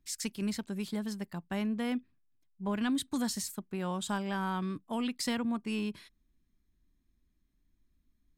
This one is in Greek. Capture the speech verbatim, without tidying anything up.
έχεις ξεκινήσει από το δύο χιλιάδες δεκαπέντε, μπορεί να μην σπούδασες ηθοποιός, αλλά όλοι ξέρουμε ότι